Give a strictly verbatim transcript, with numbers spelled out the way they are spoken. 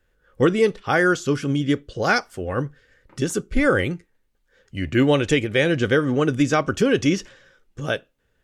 or the entire social media platform disappearing. You do want to take advantage of every one of these opportunities, but